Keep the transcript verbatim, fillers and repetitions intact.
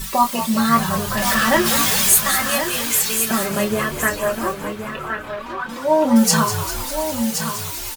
pocket मारहरूका कारण स्थानीय rail स्टेसनहरूमा यात्रा गर्न हुन्छ हुन्छ